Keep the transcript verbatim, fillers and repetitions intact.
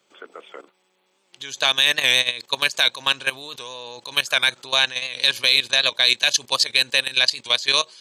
presentació. Justament, eh, com està, com han rebut o com estan actuant eh, els veïns de la localitat? Suposo que entenen la situació,